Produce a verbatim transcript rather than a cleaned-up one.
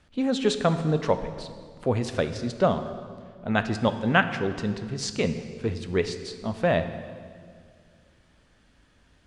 He has just come from the tropics, for his face is dark, and that is not the natural tint of his skin, for his wrists are fair.